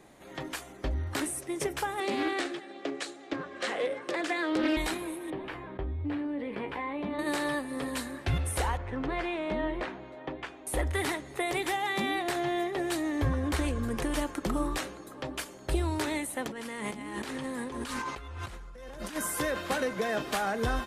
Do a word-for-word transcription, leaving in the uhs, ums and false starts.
हुस्न छुपाया हर अदा में नूर है आया, साथ मरे और सतहत्तर गाया। प्रेम तो रब को क्यों ऐसा बनाया, जिससे पड़ गया पाला।